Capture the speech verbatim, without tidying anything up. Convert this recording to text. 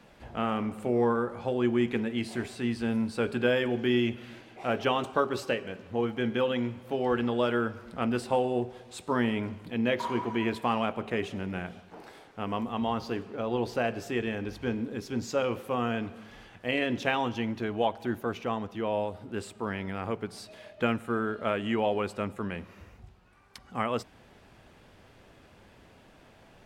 um, for Holy Week and the Easter season. So today will be uh, John's purpose statement, what we've been building forward in the letter um, this whole spring, and next week will be his final application in that. Um, I'm, I'm honestly a little sad to see it end. It's been it's been so fun and challenging to walk through First John with you all this spring, and I hope it's done for uh, you all what it's done for me. All right, let's.